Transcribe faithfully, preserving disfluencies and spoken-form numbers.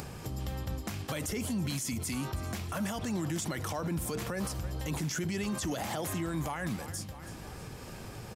By taking B C T, I'm helping reduce my carbon footprint and contributing to a healthier environment.